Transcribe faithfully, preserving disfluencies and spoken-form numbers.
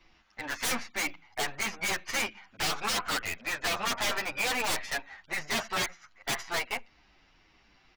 in the same speed, and this gear three does not rotate. This does not have any gearing action. This just like acts like a